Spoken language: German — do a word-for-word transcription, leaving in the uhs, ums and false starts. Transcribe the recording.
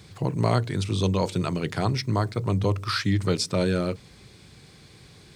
Exportmarkt, insbesondere auf den amerikanischen Markt hat man dort geschielt, weil es da ja